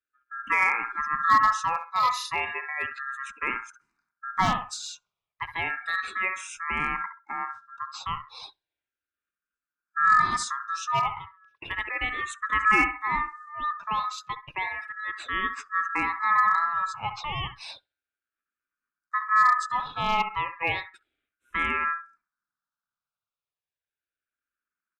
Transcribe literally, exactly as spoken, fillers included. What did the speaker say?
God has become a so awesome in my Jesus Christ. That's the foundation stone of the church. Yes, it is wrong. Can it be this because now the Christ that came to the church is my eyes or church? And that's the hard and right fear.